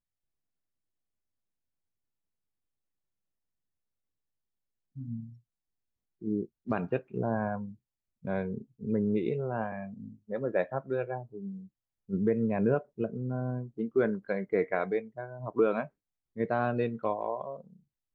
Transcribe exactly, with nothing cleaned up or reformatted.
Ừ. Thì bản chất là, là mình nghĩ là nếu mà giải pháp đưa ra thì bên nhà nước lẫn ờ, chính quyền, kể, kể cả bên các học đường ấy, người ta nên có